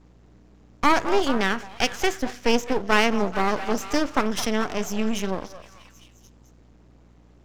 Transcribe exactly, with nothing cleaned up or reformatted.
Oddly enough, access to Facebook via mobile was still functional as usual.